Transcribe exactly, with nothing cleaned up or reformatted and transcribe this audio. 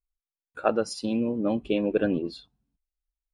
Cada sino não queima o granizo.